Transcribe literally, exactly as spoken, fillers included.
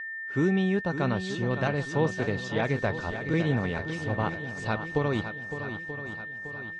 風味豊かな塩だれソースで仕上げたカップ入りの焼きそば、札幌一。